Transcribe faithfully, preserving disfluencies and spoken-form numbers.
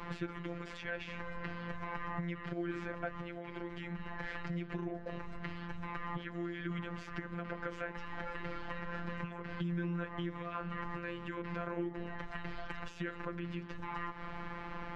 Носит в дом из чаще, ни пользы от него другим, ни проку. Его и людям стыдно показать, но именно Иван найдет дорогу, всех победит.